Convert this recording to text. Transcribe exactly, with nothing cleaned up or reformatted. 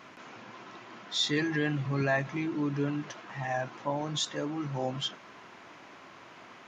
Children who likely wouldn't have found stable homes.